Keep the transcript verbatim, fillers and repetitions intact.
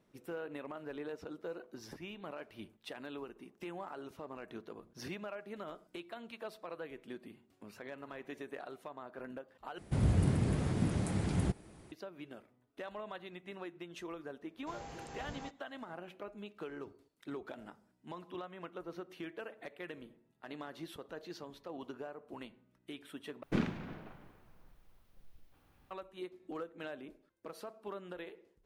इथं निर्माण झालेलं असेल तर झी मराठी चॅनलवरती, तेव्हा अल्फा मराठी होतं बघ, झी मराठीनं एकांकिका स्पर्धा घेतली होती, सगळ्यांना माहितीच आहे ते अल्फा महाकरंडक अल्फाचा विनर. त्यामुळे माझी नितीन वैद्यांशी ओळख झाली किंवा त्या निमित्ताने महाराष्ट्रात मी कळलो लोकांना. मग तुला मी म्हटलं तसं थिएटर अकॅडमी आणि माझी स्वतःची संस्था उद्गार पुणे एक सूचक, मला ती एक ओळख मिळाली. प्रसाद पुरंदरे